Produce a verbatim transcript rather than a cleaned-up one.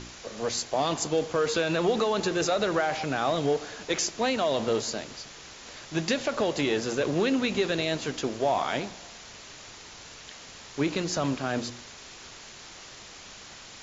responsible person, and we'll go into this other rationale and we'll explain all of those things. The difficulty is, is that when we give an answer to why, we can sometimes